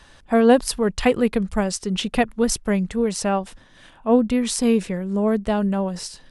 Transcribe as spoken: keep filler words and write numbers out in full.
Her lips were tightly compressed, and she kept whispering to herself, "O dear Saviour, Lord, thou knowest."